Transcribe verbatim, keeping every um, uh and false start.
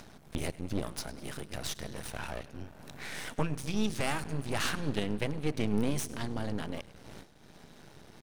Wie hätten wir uns an Erikas Stelle verhalten? Und wie werden wir handeln, wenn wir demnächst einmal in eine